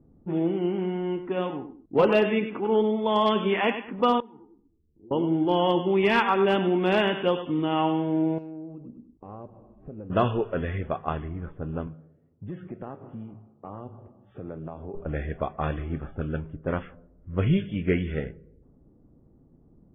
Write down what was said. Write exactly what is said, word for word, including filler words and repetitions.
منكر ولذكر الله أكبر والله يعلم ما تصنعون। आप सल्लल्लाहु अलैहि व आलिहि वसल्लम जिस किताब की आप सल्लल्लाहु अलैहि व आलिहि वसल्लम की तरफ वही की गई है